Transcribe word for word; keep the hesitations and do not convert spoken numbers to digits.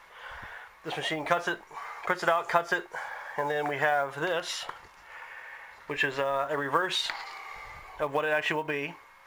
This machine cuts it, puts it out, cuts it, and then we have this, which is a, a reverse of what it actually will be.